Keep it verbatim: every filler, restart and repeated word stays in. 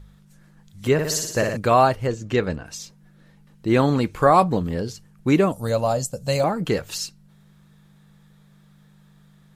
Gifts that God has given us. The only problem is we don't realize that they are gifts.